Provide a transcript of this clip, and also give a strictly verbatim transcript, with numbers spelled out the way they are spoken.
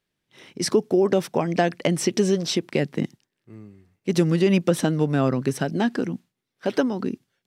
اس کو code of conduct and citizen شپ کہتے ہیں کہ جو مجھے نہیں پسند وہ میں اوروں کے ساتھ نہ کروں. ختم ہو گئی.